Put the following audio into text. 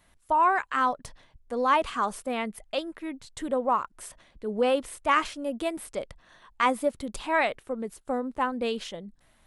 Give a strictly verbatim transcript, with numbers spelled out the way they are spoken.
Far out, the lighthouse stands anchored to the rocks, the waves dashing against it, as if to tear it from its firm foundation.